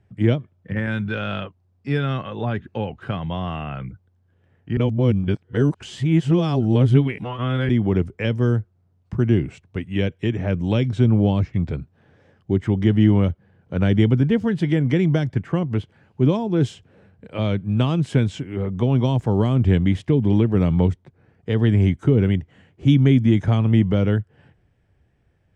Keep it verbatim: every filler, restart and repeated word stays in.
Yep. And, uh, you know, like, oh, come on. You know, when the he would have ever produced, but yet it had legs in Washington, which will give you a, an idea. But the difference, again, getting back to Trump, is with all this uh, nonsense uh, going off around him, he still delivered on most everything he could. I mean, he made the economy better.